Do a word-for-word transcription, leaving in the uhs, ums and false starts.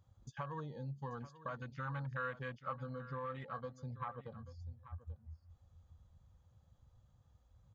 is heavily influenced by the German heritage of the majority of its inhabitants.